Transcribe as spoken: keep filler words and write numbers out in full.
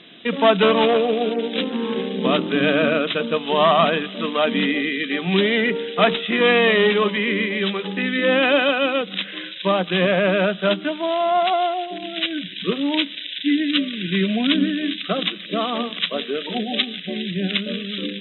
И подруг под этот вальс ловили мы очей любимых свет. Под этот вальс грустили мы, когда подруги нет.